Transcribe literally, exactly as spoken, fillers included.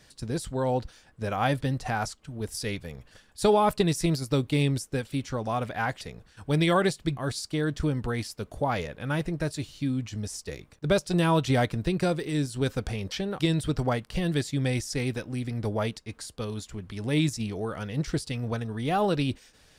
to this world that I've been tasked with saving. So often it seems as though games that feature a lot of acting, when the artists are scared to embrace the quiet, and I think that's a huge mistake. The best analogy I can think of is with a painting. It begins with a white canvas. You may say that leaving the white exposed would be lazy or uninteresting, when in reality,